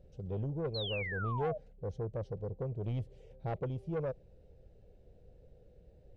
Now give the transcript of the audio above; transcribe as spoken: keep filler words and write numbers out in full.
de Lugo en augas do Miño, o seu paso por Conturiz, a Policía